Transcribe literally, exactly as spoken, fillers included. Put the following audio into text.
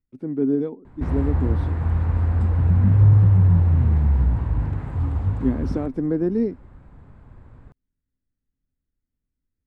Bütün bedeli izlemek olsun. Yani Esart'ın bedeli